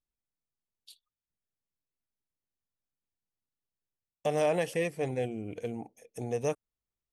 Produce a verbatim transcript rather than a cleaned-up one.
انا انا شايف ان ال... الم- ان ده